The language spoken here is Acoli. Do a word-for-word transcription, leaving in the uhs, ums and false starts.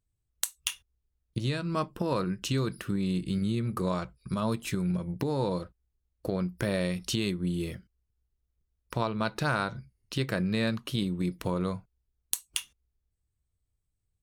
Yen mapol tye otwi inyim got ma ocung mabor kun pee tye i wiye. Pol matar tye ka nen ki i wi polo.